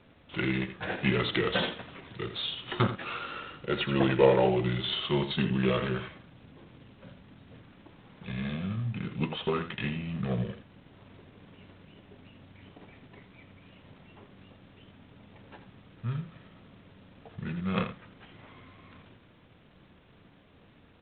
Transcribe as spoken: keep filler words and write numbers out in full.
a B S guess. That's that's really about all it is. So let's see what we got here. And it looks like a normal. Hmm? Maybe not.